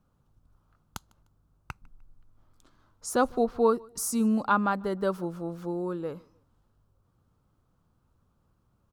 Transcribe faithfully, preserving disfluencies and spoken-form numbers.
Seƒoƒo si ŋu amadede vovovowo le.